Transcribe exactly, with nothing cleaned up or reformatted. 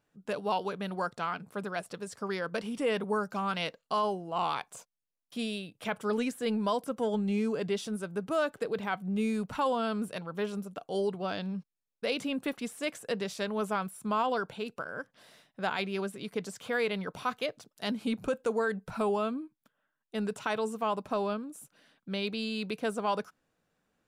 that Walt Whitman worked on for the rest of his career, but he did work on it a lot. He kept releasing multiple new editions of the book that would have new poems and revisions of the old one. The eighteen fifty-six edition was on smaller paper. The idea was that you could just carry it in your pocket, and he put the word poem in the titles of all the poems, maybe because of all the